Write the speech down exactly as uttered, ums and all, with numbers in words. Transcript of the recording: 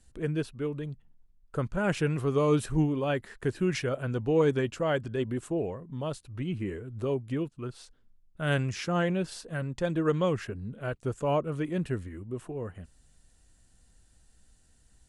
in this building. Compassion for those who, like Katusha and the boy they tried the day before, must be here, though guiltless, and shyness and tender emotion at the thought of the interview before him.